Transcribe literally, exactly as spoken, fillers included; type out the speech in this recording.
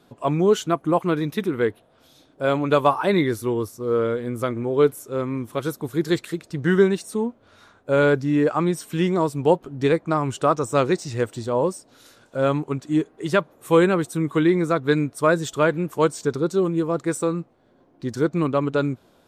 Amur schnappt Lochner den Titel weg. Ähm, und da war einiges los äh, in Sankt Moritz. Ähm, Francesco Friedrich kriegt die Bügel nicht zu. Äh, die Amis fliegen aus dem Bob direkt nach dem Start. Das sah richtig heftig aus. Ähm, und ihr, ich habe vorhin habe ich zu einem Kollegen gesagt, wenn zwei sich streiten, freut sich der Dritte. Und ihr wart gestern die Dritten und damit dann